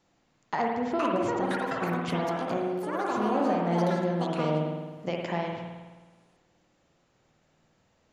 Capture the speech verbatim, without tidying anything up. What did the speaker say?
I prefer Western culture, and it's more like neither here nor there, that kind.